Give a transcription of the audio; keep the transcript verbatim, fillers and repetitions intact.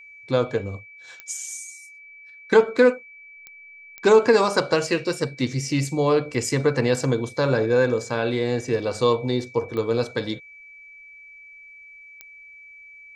Claro que no. S- Creo, creo, creo que debo aceptar cierto escepticismo que siempre tenía. Se me gusta la idea de los aliens y de las ovnis porque lo veo en las películas.